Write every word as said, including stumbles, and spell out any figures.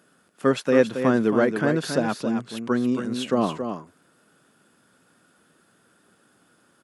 First, they First, had to they find had to the right, right kind of sapling, sapling springy, springy and strong. And strong.